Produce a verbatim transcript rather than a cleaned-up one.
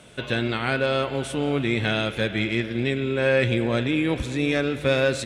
على أصولها فبإذن الله وليخزي الفاسقين.